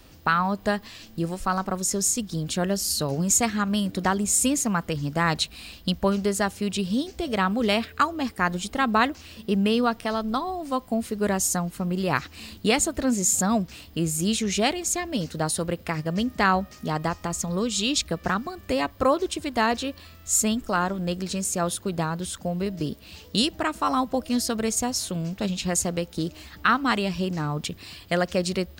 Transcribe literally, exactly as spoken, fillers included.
pauta e eu vou falar para você o seguinte, olha só, o encerramento da licença maternidade impõe o desafio de reintegrar a mulher ao mercado de trabalho em meio àquela nova configuração familiar. E essa transição exige o gerenciamento da sobrecarga mental e a adaptação logística para manter a produtividade sem, claro, negligenciar os cuidados com o bebê. E para falar um pouquinho sobre esse assunto, a gente recebe aqui a Maria Reinaldi, ela que é diretora